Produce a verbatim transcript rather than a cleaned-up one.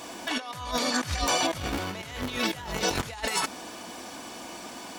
Man, you got it, you got it.